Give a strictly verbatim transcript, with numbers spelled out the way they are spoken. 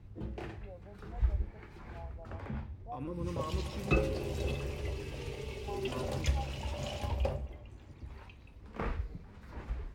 Ama bunu Mahmut kim?